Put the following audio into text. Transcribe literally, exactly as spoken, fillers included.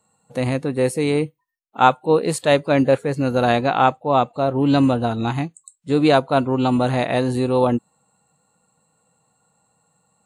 हैं तो जैसे ये आपको इस टाइप का इंटरफेस नज़र आएगा। आपको आपका रूल नंबर डालना है, जो भी आपका रूल नंबर है एल ज़ीरो वन